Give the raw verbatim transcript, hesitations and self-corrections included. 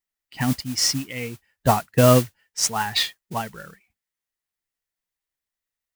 countyca dot gov slash library.